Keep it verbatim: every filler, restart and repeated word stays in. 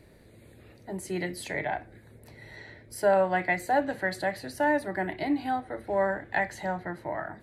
and seated straight up. So like I said, the first exercise, we're gonna inhale for four, exhale for four.